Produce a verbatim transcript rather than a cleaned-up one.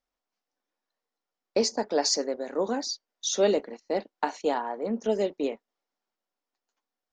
Esta clase de verrugas suele crecer hacia adentro del pie.